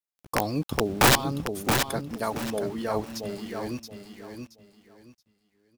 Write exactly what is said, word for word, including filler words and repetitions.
港島灣附近有冇幼稚園？